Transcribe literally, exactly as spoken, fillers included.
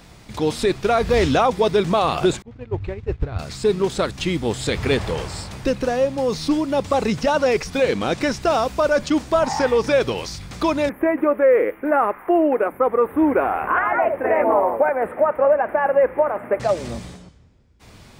Se traga el agua del mar. Descubre lo que hay detrás en los archivos secretos. Te traemos una parrillada extrema que está para chuparse los dedos. Con el sello de la pura sabrosura. ¡Al extremo! Jueves cuatro de la tarde por Azteca uno.